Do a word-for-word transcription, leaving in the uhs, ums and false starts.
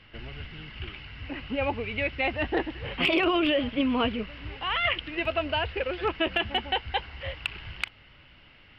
Ты можешь не Я могу видео снять. А я уже снимаю. А, ты мне потом дашь, хорошо?